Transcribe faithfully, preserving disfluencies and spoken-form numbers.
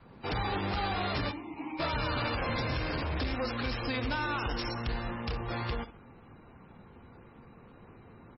Ти воскреси нас.